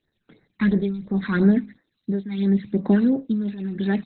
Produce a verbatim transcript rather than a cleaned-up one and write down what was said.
A gdy nie kochamy, doznajemy spokoju i możemy grzać